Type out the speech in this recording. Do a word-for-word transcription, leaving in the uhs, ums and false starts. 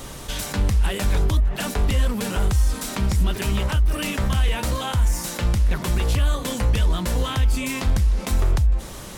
А я как будто в первый раз смотрю, не отрывая глаз, как по причалу в белом платье.